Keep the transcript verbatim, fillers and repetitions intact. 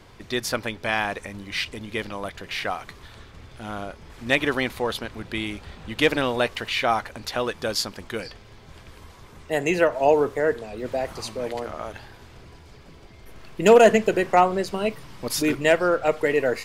it did something bad and you sh and you gave an electric shock. Uh, negative reinforcement would be you give it an electric shock until it does something good. And these are all repaired now. You're back to square one. Oh my God. You know what I think the big problem is, Mike? What's We've the... never upgraded our